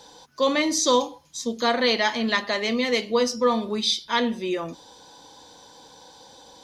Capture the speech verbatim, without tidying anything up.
Comenzó su carrera en la academia de West Bromwich Albion.